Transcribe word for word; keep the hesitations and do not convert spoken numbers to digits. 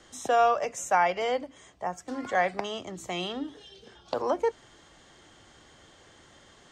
So excited. That's gonna drive me insane. But look at